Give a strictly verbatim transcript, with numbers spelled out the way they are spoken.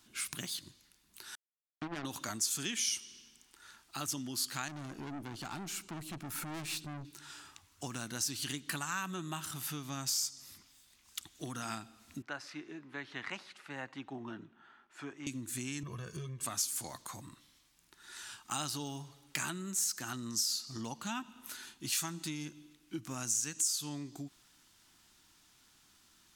sprechen. Ich bin ja noch ganz frisch, also muss keiner irgendwelche Ansprüche befürchten oder dass ich Reklame mache für was oder dass hier irgendwelche Rechtfertigungen für irgendwen oder irgendwas vorkommen. Also ganz, ganz locker. Ich fand die Übersetzung gut.